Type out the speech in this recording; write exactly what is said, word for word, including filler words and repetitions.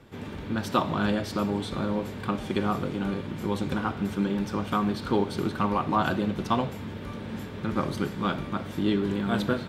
messed up my A S levels, I kind of figured out that, you know, it wasn't going to happen for me until I found this course. It was kind of like light at the end of the tunnel. I don't know if that was like, like for you really. I, I suppose.